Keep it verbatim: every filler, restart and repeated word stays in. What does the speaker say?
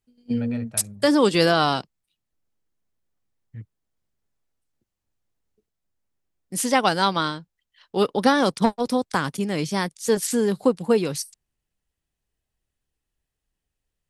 嗯，但是我觉得你私家管道吗？我我刚刚有偷偷打听了一下，这次会不会有